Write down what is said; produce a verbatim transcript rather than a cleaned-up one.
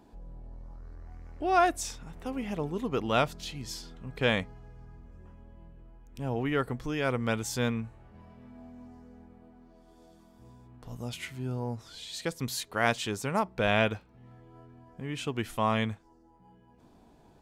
What? I thought we had a little bit left. Jeez. Okay. Yeah, well, we are completely out of medicine. Bloodlust reveal. She's got some scratches. They're not bad. Maybe she'll be fine.